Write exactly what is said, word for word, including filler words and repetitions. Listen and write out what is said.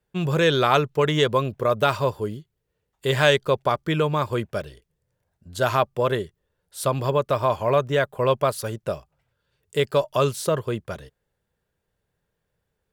ପ୍ରାରମ୍ଭରେ ଲାଲ୍ ପଡ଼ି ଏବଂ ପ୍ରଦାହ ହୋଇ, ଏହା ଏକ ପାପିଲୋମା ହୋଇପାରେ, ଯାହା ପରେ ସମ୍ଭବତଃ ହଳଦିଆ ଖୋଳପା ସହିତ ଏକ ଅଲ୍‌ସର୍ ହୋଇପାରେ ।